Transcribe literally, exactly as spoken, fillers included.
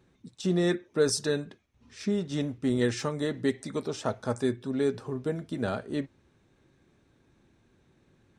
চীনের president Xi Jinping এর সঙ্গে ব্যক্তিগত সাক্ষাতে তুলে ধরবেন কিনা এ